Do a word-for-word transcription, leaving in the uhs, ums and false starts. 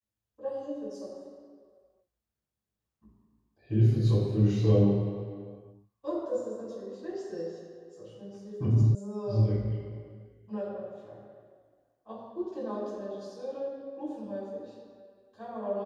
Oder Hefezopf. Hefezopf, würde ich sagen. Und das ist natürlich richtig. So schmeckt Mhm. Hefezopf. So, Sehr gut. hundert-Euro-Frage. Auch gut gelaunte Regisseure rufen häufig Kameraleute